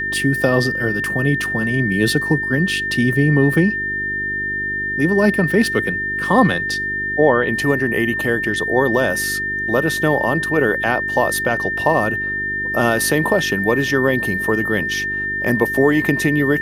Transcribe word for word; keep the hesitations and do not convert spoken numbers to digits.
two thousand or the twenty twenty musical Grinch T V movie? Leave a like on Facebook and comment. Or in two hundred eighty characters or less, let us know on Twitter at PlotSpacklePod. Uh, same question. What is your ranking for the Grinch? And before you continue, Richard,